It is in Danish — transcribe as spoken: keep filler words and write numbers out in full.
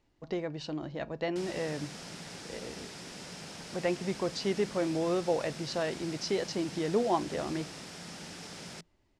Dækker vi sådan noget her? Hvordan, øh, øh, hvordan kan vi gå til det på en måde, hvor at vi så inviterer til en dialog om det, om ikke